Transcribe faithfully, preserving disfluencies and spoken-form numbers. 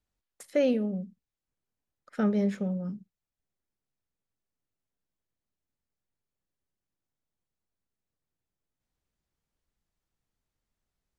费用方便说吗？